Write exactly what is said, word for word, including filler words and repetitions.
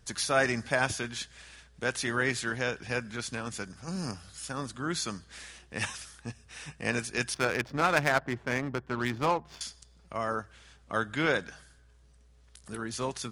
It's an exciting passage. Betsy raised her head, head just now and said, oh, sounds gruesome. And, and it's it's uh, it's not a happy thing, but the results are are good. The results of